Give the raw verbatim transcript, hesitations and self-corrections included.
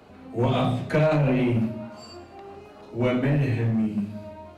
وأفكاري وملهمي